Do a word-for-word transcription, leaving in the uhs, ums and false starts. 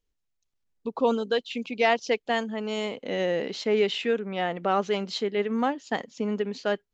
bu konuda. Çünkü gerçekten hani e, şey yaşıyorum yani bazı endişelerim var. Sen, senin de müsaade